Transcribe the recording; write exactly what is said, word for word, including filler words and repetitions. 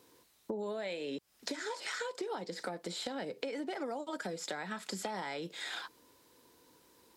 Boy, how, how do I describe this show? It's a bit of a roller coaster, I have to say.